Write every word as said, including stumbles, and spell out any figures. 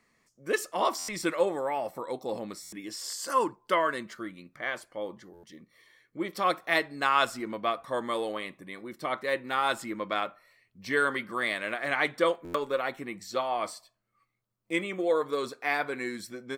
This offseason overall for Oklahoma City is so darn intriguing past Paul George. And we've talked ad nauseum about Carmelo Anthony, and we've talked ad nauseum about Jeremy Grant. And, and I don't know that I can exhaust any more of those avenues than,